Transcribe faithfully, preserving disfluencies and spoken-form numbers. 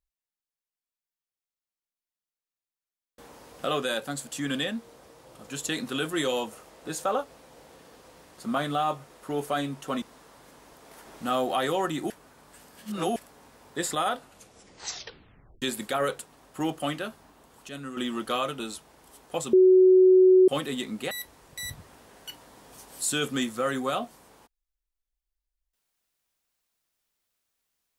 Hello there, thanks for tuning in. I've just taken delivery of this fella. It's a Minelab Profine twenty. Now I already know this lad is the Garrett Pro Pointer, generally regarded as possibly the pointer you can get. Served me very well.